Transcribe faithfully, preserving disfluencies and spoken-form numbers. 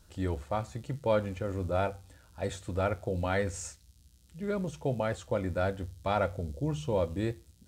que eu faço e que podem te ajudar a estudar com mais, digamos, com mais qualidade para concurso O A B